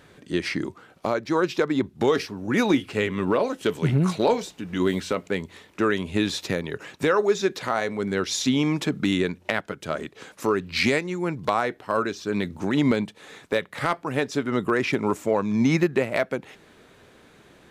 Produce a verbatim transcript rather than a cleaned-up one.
issue. Uh, George W. Bush really came relatively mm-hmm. close to doing something during his tenure. There was a time when there seemed to be an appetite for a genuine bipartisan agreement that comprehensive immigration reform needed to happen.